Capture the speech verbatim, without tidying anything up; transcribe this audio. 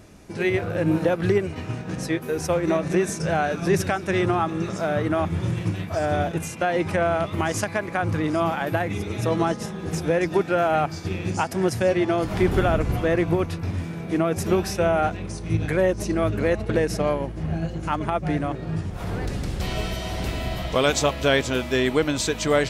In Dublin, so you know this uh, this country, you know, I'm uh, you know uh, it's like uh, my second country. You know, I like it so much. It's very good uh, atmosphere. You know, people are very good. You know, it looks uh, great. You know, great place. So I'm happy. You know. Well, let's update the women's situation.